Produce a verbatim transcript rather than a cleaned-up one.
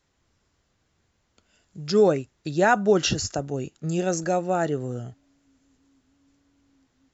джой я больше с тобой не разговариваю